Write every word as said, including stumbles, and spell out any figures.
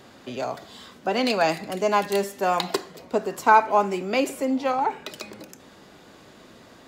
y'all. But anyway, and then I just um, put the top on the mason jar.